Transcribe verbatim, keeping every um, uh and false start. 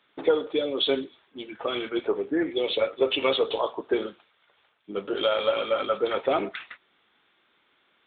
מכאן הוציאנו השם ממצרים מבית עבדים, זו התשובה שהתורה כותבת לבן נתן.